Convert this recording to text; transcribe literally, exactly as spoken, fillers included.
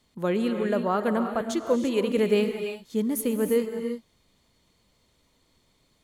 வழியில் உள்ள வாகனம் பற்றிக் கொண்டு எரிகிறதே, என்ன செய்வது?